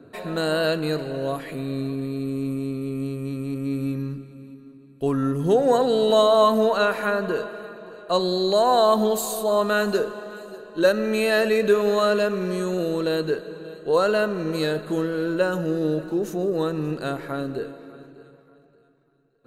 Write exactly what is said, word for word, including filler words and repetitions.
الرحمن الرحيم قل هو الله أحد الله الصمد لم يلد ولم يولد ولم يكن له كفوا أحد